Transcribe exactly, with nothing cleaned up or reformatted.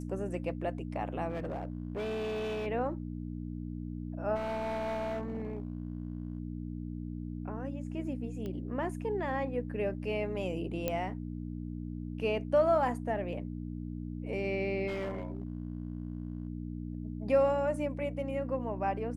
cosas de qué platicar, la verdad. Pero... Um, ay, es que es difícil. Más que nada yo creo que me diría que todo va a estar bien. Eh, yo siempre he tenido como varios